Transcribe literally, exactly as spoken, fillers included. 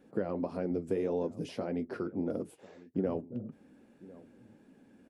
ground behind the veil of the shiny curtain of, you know,